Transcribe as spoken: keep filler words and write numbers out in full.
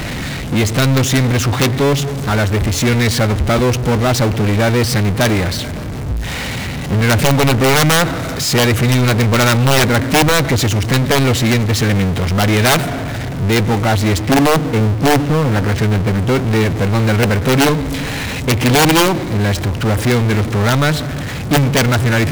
y estando siempre sujetos a las decisiones adoptadas por las autoridades sanitarias. En relación con el programa, se ha definido una temporada muy atractiva que se sustenta en los siguientes elementos: variedad de épocas y estilo e impulso en la creación del, territorio, de, perdón, del repertorio, equilibrio en la estructuración de los programas, internacionalización